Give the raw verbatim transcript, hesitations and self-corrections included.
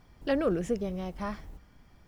แล้วหนูรู้สึกยังไงคะ